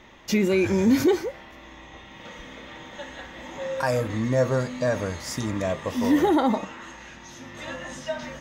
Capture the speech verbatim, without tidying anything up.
She's eating. I have never ever seen that before. No.